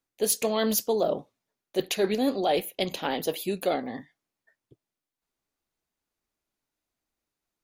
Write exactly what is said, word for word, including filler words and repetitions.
The Storms Below: The Turbulent Life and Times of Hugh Garner.